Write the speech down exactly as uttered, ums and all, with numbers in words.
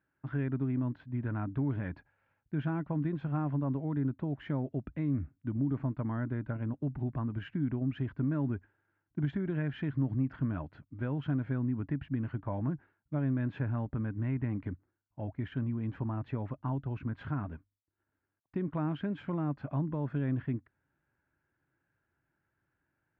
gereden door iemand die daarna doorreed. De zaak kwam dinsdagavond aan de orde in de talkshow Op één. De moeder van Tamar deed daarin een oproep aan de bestuurder om zich te melden. De bestuurder heeft zich nog niet gemeld. Wel zijn er veel nieuwe tips binnengekomen waarin mensen helpen met meedenken. Ook is er nieuwe informatie over auto's met schade. Tim Klaasens verlaat handbalvereniging